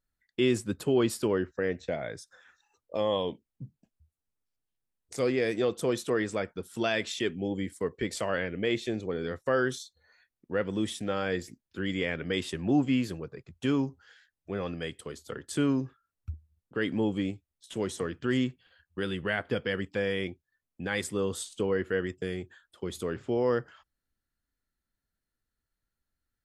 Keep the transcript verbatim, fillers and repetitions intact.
is the Toy Story franchise. Um, so yeah, you know, Toy Story is like the flagship movie for Pixar Animations, one of their first, revolutionized three D animation movies and what they could do. Went on to make Toy Story two, great movie. Toy Story three really wrapped up everything. Nice little story for everything. Toy Story four,